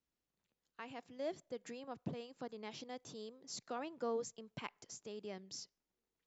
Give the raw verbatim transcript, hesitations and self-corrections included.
I have lived the dream of playing for the national team scoring goals in packed stadiums